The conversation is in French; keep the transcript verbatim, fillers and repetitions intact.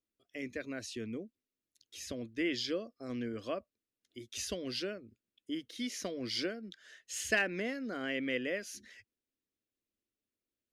internationaux qui sont déjà en Europe et qui sont jeunes. Et qui sont jeunes, s'amènent en M L S